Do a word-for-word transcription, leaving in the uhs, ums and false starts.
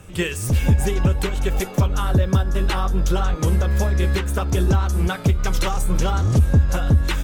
Sie wird durchgefickt von allem an den Abend lang und dann vollgewichst, abgeladen, nackig am Straßenrand.